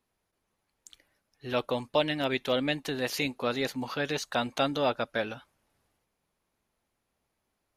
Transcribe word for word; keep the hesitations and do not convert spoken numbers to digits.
Lo componen habitualmente de cinco a diez mujeres cantando a capella.